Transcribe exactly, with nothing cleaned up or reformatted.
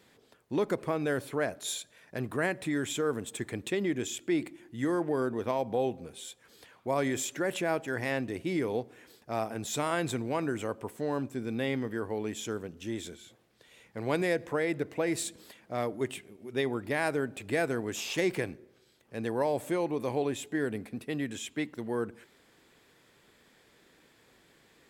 Look upon their threats and grant to your servants to continue to speak your word with all boldness. While you stretch out your hand to heal, uh, and signs and wonders are performed through the name of your holy servant Jesus. And when they had prayed, the place uh, which they were gathered together was shaken, and they were all filled with the Holy Spirit and continued to speak the word